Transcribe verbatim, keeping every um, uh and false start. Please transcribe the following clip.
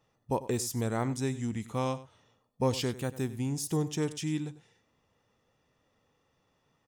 با اسم رمز یوریکا با شرکت وینستون چرچیل